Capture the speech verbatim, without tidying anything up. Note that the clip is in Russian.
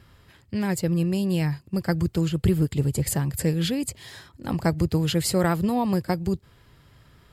Но, тем не менее, мы как будто уже привыкли в этих санкциях жить, нам как будто уже все равно, мы как будто